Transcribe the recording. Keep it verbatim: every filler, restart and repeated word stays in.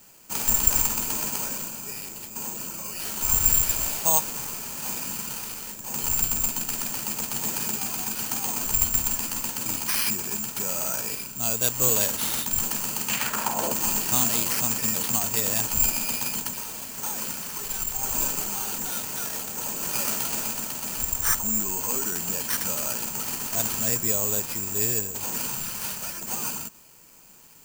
Ha. Eat shit and die. No, they're bullets. Can't eat something that's not here. Squeal harder next time. And maybe I'll let you live.